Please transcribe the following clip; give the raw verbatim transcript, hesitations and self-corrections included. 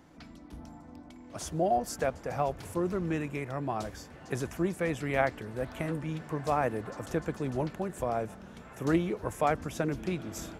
A small step to help further mitigate harmonics is a three-phase reactor that can be provided of typically one point five, three, or five percent impedance